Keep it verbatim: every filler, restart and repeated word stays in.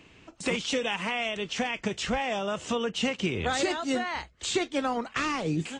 They should have had a tractor trailer full of chickens. Right chicken, out back. Chicken on ice.